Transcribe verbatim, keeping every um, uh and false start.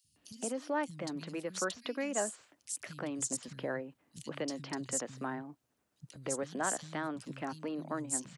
"It is like them to be the first to greet us," exclaimed Missus Carey, with an attempt at a smile. But there was not a sound from Kathleen or Nancy.